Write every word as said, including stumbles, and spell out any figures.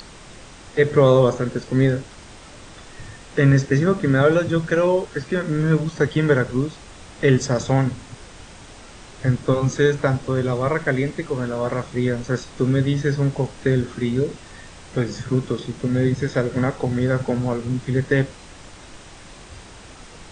He probado bastantes comidas. En específico que me hablas, yo creo, es que a mí me gusta aquí en Veracruz el sazón. Entonces, tanto de la barra caliente como de la barra fría. O sea, si tú me dices un cóctel frío, pues disfruto. Si tú me dices alguna comida como algún filete